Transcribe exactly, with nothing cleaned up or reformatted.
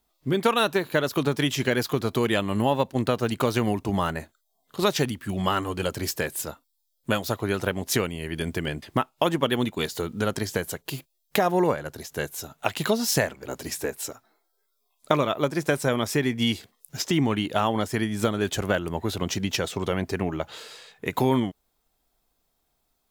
Bentornate, cari ascoltatrici, cari ascoltatori, a una nuova puntata di Cose Molto Umane. Cosa c'è di più umano della tristezza? Beh, un sacco di altre emozioni, evidentemente. Ma oggi parliamo di questo, della tristezza. Che cavolo è la tristezza? A che cosa serve la tristezza? Allora, la tristezza è una serie di stimoli a una serie di zone del cervello, ma questo non ci dice assolutamente nulla. E con